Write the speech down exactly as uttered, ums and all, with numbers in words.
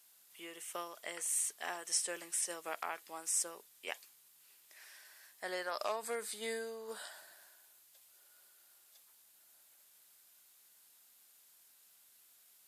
beautiful as uh, the sterling silver art ones. So yeah, a little overview.